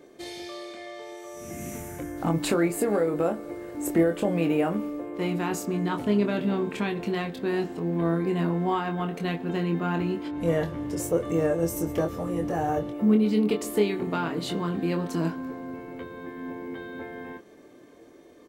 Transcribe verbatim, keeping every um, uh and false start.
I'm Teresa Roba, spiritual medium. They've asked me nothing about who I'm trying to connect with or, you know, why I want to connect with anybody. Yeah, just let, yeah, this is definitely a dad. When you didn't get to say your goodbyes, you want to be able to